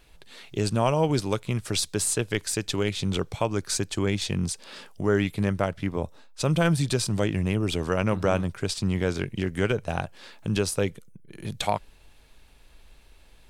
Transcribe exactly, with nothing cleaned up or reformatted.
is not always looking for specific situations or public situations where you can impact people. Sometimes you just invite your neighbors over. I know mm-hmm. Brad and Kristen, you guys are, you're good at that. And just like talk